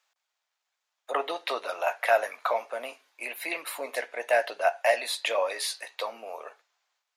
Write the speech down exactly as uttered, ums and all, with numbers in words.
Prodotto dalla Kalem Company, il film fu interpretato da Alice Joyce e Tom Moore.